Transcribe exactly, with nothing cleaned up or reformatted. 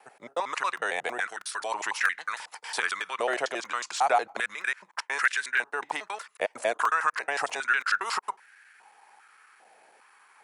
No military and records for Wall Street Journal says the military is going to start admitting transgender people and transgender